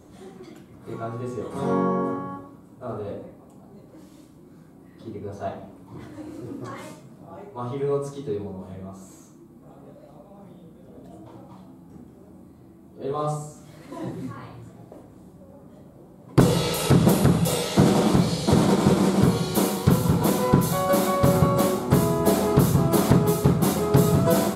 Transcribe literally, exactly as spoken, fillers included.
っていう感じですよ。なので聴いてください。真昼の月というものをやります。やります。